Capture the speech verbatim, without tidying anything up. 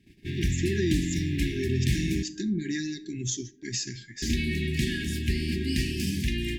La flora y fauna del estadio es tan variada como sus paisajes.